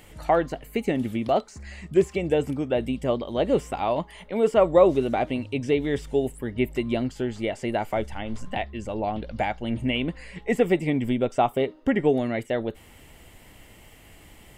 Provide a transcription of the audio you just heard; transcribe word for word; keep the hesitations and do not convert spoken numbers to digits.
cards at fifteen hundred V-Bucks. This skin does include that detailed Lego style. And we also have Rogue with a bapping Xavier School for Gifted Youngsters. Yeah, say that five times. That is a long bappling name. It's a fifteen hundred V-Bucks outfit. Pretty cool one right there with